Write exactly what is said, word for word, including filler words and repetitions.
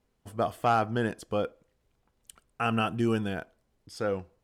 about five minutes, but I'm not doing that. So